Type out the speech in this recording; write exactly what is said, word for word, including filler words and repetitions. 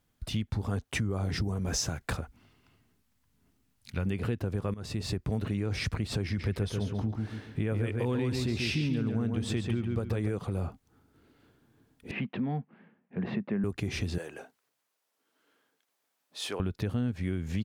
parti pour un tuage ou un massacre. La négrette avait ramassé ses pondrioches, pris sa jupette à son cou et avait holé ses chines loin de ces deux batailleurs-là. Fitement, elle s'était loquée chez elle. Sur le terrain, vieux Vic